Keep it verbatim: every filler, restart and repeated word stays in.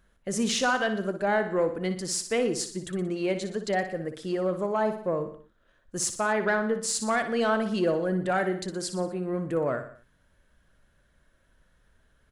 As he shot under the guard rope and into space between the edge of the deck and the keel of the lifeboat, the spy rounded smartly on a heel and darted to the smoking room door.